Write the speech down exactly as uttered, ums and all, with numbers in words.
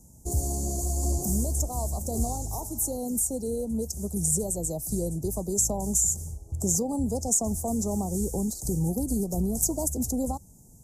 Mit drauf auf der neuen offiziellen C D mit wirklich sehr, sehr, sehr vielen B V B-Songs. Gesungen wird der Song von Jean-Marie und dem Muri, die hier bei mir zu Gast im Studio waren.